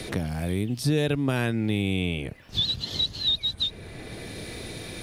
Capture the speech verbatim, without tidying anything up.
Karin Germani.